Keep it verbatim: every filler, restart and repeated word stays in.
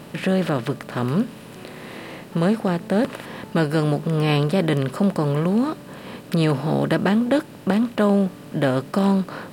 rơi vào vực thẳm. Mới qua Tết mà gần một ngàn gia đình không còn lúa. Nhiều hộ đã bán đất, bán trâu, đợ con,